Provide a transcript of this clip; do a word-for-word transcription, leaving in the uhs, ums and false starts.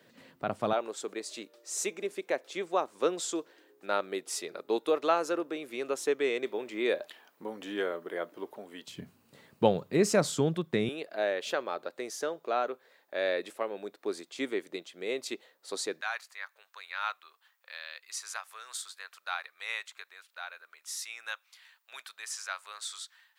para falarmos sobre este significativo avanço na medicina. doutor Lázaro, bem-vindo à C B N, bom dia. Bom dia, obrigado pelo convite. Bom, esse assunto tem é, chamado a atenção, claro, é, de forma muito positiva, evidentemente. A sociedade tem acompanhado é, esses avanços dentro da área médica, dentro da área da medicina. Muitos desses avanços